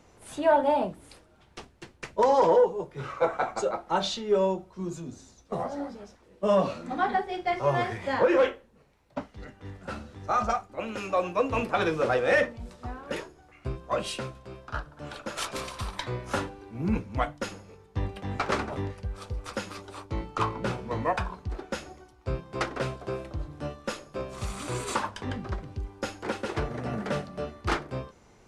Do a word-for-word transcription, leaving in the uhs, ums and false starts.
See your legs. Oh, oh okay. So, ashio kuzus. Oh. 오마타세 이타시마시타. 어이, 어이. 사, 사, 넌, 넌, 넌, 넌, 다음에 된다, 다음에. 아이씨. 음, 맛. 맛, 맛.